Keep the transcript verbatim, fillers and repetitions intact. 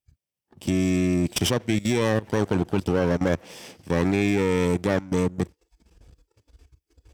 כי כששאפי הגיע, קודם כל בכל תורה רמה, ואני גם